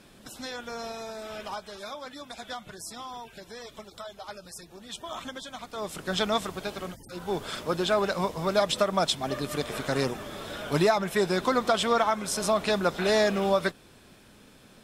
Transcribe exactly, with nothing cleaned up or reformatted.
الثنيه العاديه هو اليوم يحب يعمل بريسيون وكذا يقول لك قايل على ما يسيبونيش. بون احنا ما جينا حتى وفر، كان جانا وفر بتاتر نسيبوه. هو ديجا هو لاعب شطر ماتش مع النادي الافريقي في كاريرو، واللي يعمل فيه كلهم تاع جوار عامل سيزون كامله بلان و